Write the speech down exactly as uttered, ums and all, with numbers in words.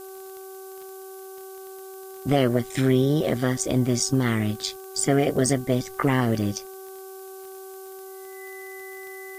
There were three of us in this marriage, so it was a bit crowded.